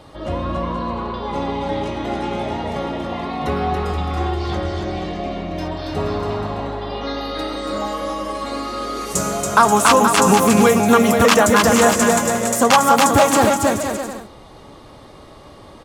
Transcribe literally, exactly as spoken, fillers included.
I was home, moving weight, let me pay that. So I'm not paying.